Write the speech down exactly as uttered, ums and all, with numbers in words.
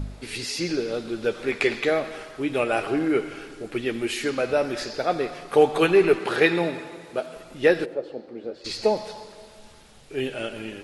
Difficile hein, d'appeler quelqu'un, oui, dans la rue, on peut dire monsieur, madame, et cetera. Mais quand on connaît le prénom, bah, il y a de façon plus insistante une, une,